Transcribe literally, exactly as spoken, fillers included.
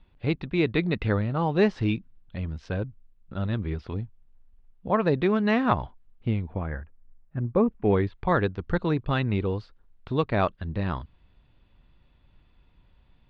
"Hate to be a dignitary in all this heat," Amos said, unenviously. "What are they doing now?" he inquired, and both boys parted the prickly pine needles to look out and down.